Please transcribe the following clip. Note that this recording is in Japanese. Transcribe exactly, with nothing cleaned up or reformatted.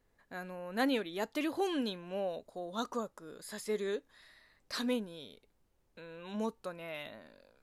あの、何よりやってる本人も、こう、ワクワクさせるために、うん、もっとね、